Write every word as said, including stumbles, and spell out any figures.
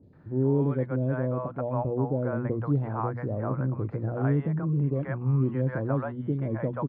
我哋個就喺個特朗普嘅領導之下嘅時候咧，咁佢其實喺今年嘅五月嘅時候咧已經係作